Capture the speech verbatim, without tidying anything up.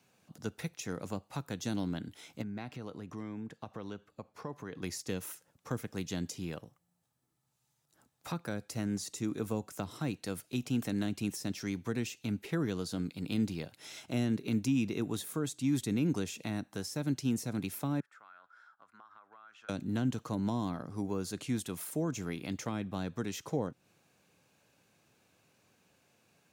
The picture of a pukka gentleman, immaculately groomed, upper lip appropriately stiff, perfectly genteel. Pukka tends to evoke the height of eighteenth and nineteenth century British imperialism in India, and indeed it was first used in English at the seventeen seventy-five trial of Maharaja Nanda Kumar, who was accused of forgery and tried by a British court.